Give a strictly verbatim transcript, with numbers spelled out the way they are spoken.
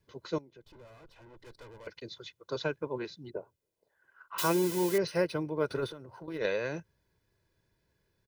북송 조치가 잘못됐다고 밝힌 소식부터 살펴보겠습니다. 한국의 새 정부가 들어선 후에